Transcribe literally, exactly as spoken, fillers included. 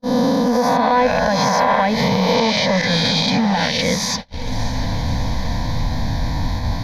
Five despite all children in two marriages.